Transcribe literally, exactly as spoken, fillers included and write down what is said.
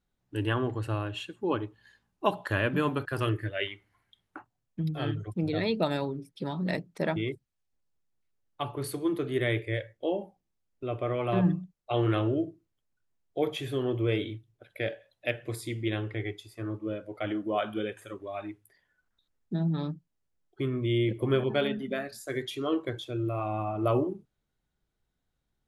Vediamo cosa esce fuori. Ok, abbiamo beccato anche la I. Mhm. Quindi Allora, lei come ultima lettera. sì. A questo punto direi che o la parola Mm. ha una U o ci sono due I, perché è possibile anche che ci siano due vocali uguali, due lettere uguali. Mhm. Quindi come vocale diversa che ci manca c'è la, la U.